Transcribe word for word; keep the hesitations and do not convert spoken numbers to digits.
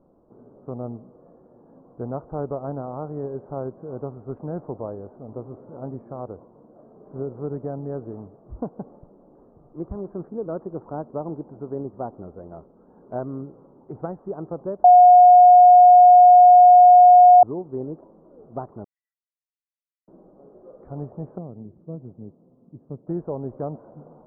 sondern der Nachteil bei einer Arie ist halt, dass es so schnell vorbei ist und das ist eigentlich schade. Ich würde gern mehr singen. Mich haben jetzt schon viele Leute gefragt, warum gibt es so wenig Wagner-Sänger? Ähm, ich weiß die Antwort selbst. So wenig Wagner. Kann ich nicht sagen, ich weiß es nicht. Ich verstehe es auch nicht ganz.